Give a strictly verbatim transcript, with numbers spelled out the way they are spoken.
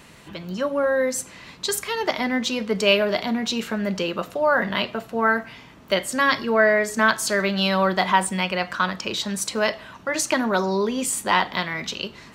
even yours, just kind of the energy of the day or the energy from the day before or night before that's not yours, not serving you, or that has negative connotations to it. We're just gonna release that energy.